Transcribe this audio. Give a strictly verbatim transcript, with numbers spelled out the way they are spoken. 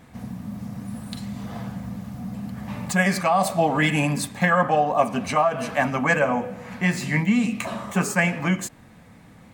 Today's gospel reading's parable of the judge and the widow is unique to Saint Luke's